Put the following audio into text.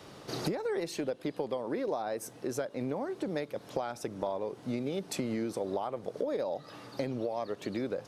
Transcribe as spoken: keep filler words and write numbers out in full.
The other issue that people don't realize is that in order to make a plastic bottle, you need to use a lot of oil and water to do this.